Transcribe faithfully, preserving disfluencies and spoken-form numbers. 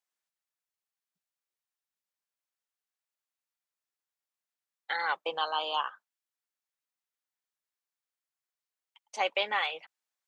อา เป็นอะไรอะ? ใช้ไปไหน?